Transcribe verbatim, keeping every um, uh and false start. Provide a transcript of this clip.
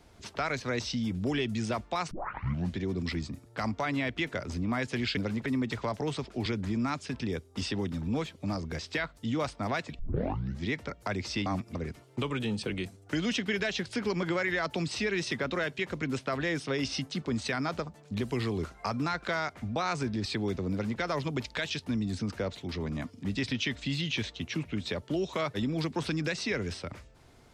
Старость в России более безопасным периодом жизни. Компания «Опека» занимается решением возникновением этих вопросов уже двенадцать лет. И сегодня вновь у нас в гостях ее основатель, директор Алексей Маврин. Добрый день, Сергей. В предыдущих передачах цикла мы говорили о том сервисе, который «Опека» предоставляет своей сети пансионатов для пожилых. Однако базой для всего этого наверняка должно быть качественное медицинское обслуживание. Ведь если человек физически чувствует себя плохо, ему уже просто не до сервиса.